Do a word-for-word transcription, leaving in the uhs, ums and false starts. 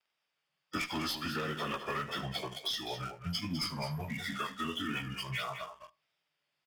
Per poter spiegare tale apparente contraddizione, introduce una modifica della teoria newtoniana.